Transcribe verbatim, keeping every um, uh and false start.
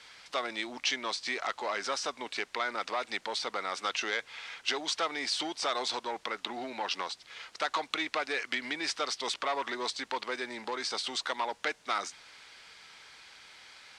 postavení účinnosti, ako aj zasadnutie pléna dva dni po sebe naznačuje, že ústavný súd sa rozhodol pre druhú možnosť. V takom prípade by Ministerstvo spravodlivosti pod vedením Borisa Súska malo pätnásť